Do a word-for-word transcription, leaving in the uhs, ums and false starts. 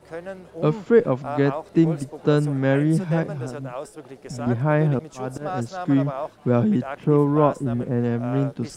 Afraid of getting bitten, Mary hid behind her father and screamed while he threw rocks in an attempt to